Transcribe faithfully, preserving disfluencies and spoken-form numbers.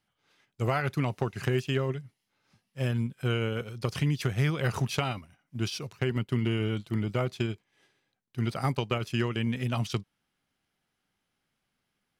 Er waren toen al Portugese Joden. En uh, dat ging niet zo heel erg goed samen. Dus op een gegeven moment toen, de, toen, de Duitse, toen het aantal Duitse Joden in, in Amsterdam